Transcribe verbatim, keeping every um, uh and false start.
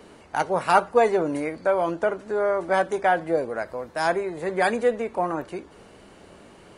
आपको हाफ कहुनि तो अंतर्घाती कार्य गुड़ाक तारी से जानी कौन अच्छी